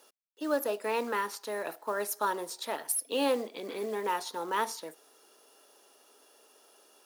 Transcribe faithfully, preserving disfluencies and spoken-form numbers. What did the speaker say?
He was a Grand Master of Correspondence Chess and an International Master.